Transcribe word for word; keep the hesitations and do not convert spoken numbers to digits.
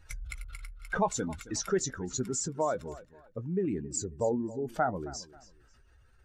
Cotton is critical to the survival of millions of vulnerable families.